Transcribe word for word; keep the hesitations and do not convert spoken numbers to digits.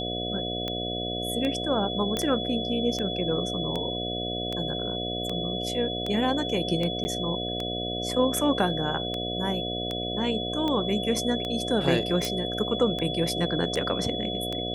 まあ、する人は、まあ、もちろんピンキリでしょうけど、その、なんだろうな、その、やらなきゃいけないっていう、その、焦燥感がない、ないと、勉強しなく、いい人は勉強しなく、はい、とことん勉強しなくなっちゃうかもしれないですね。